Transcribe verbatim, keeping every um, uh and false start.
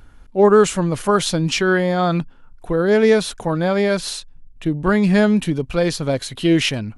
orders from the first centurion, Quirinius Cornelius, to bring him to the place of execution.